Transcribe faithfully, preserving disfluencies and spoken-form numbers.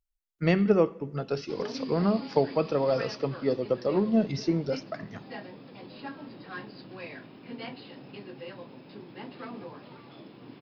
Membre del Club Natació Barcelona, fou quatre vegades campió de Catalunya i cinc d'Espanya.